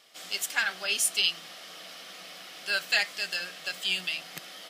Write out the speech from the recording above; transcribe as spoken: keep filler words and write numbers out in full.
it's kind of wasting the effect of the, the fuming.